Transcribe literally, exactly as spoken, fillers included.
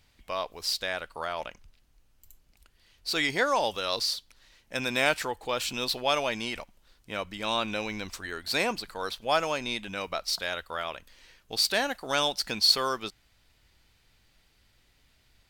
but with static routing. So you hear all this, and the natural question is, well, why do I need them? You know, beyond knowing them for your exams, of course, why do I need to know about static routing? Well, static routes can serve as